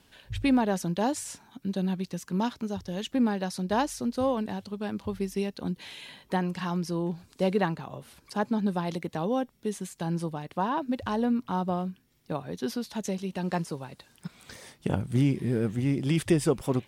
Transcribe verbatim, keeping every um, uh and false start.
spiel mal das und das. Und dann habe ich das gemacht und sagte, spiel mal das und das und so. Und er hat drüber improvisiert und dann kam so der Gedanke auf. Es hat noch eine Weile gedauert, bis es dann soweit war mit allem, aber ja, jetzt ist es tatsächlich dann ganz soweit. Ja, wie, wie lief diese Produ-